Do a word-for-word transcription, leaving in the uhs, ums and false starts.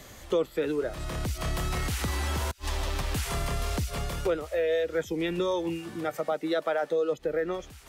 torceduras. Bueno, eh, resumiendo, un, una zapatilla para todos los terrenos,